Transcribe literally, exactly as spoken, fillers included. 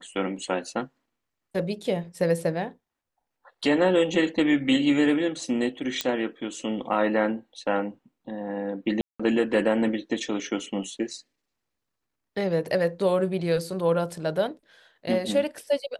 istiyorum müsaitsen. Tabii ki seve seve. Genel öncelikle bir bilgi verebilir misin? Ne tür işler yapıyorsun? Ailen, sen, e, bildiğim kadarıyla dedenle birlikte çalışıyorsunuz siz. Evet, evet doğru biliyorsun, doğru hatırladın. Hı Ee, hı. şöyle kısaca bir